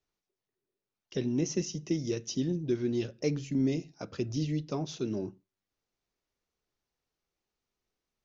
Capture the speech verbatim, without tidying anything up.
Quelle nécessité y a-t-il de venir exhumer après dix-huit ans ce nom?